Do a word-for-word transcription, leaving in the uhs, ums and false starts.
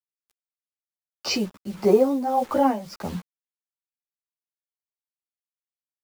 Чип и Дейл на украинском.